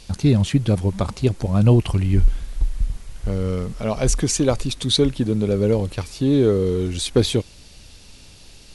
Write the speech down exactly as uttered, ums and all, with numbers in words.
et ensuite doivent repartir pour un autre lieu. Euh, alors, est-ce que c'est l'artiste tout seul qui donne de la valeur au quartier ? euh, Je ne suis pas sûr.